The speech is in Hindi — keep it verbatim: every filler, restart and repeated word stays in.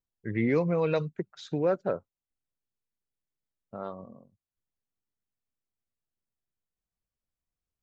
रियो में ओलंपिक्स हुआ था। हाँ।